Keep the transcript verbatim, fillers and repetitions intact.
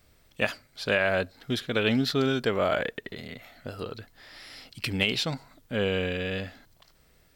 Ja, så jeg husker det rimelig tydeligt. Det var, øh, hvad hedder det, i gymnasiet. Øh,